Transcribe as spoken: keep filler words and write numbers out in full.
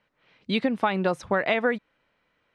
You can find us wherever